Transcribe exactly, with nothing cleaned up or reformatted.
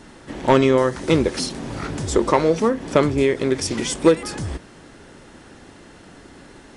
on your index. So come over, thumb here, index here, split,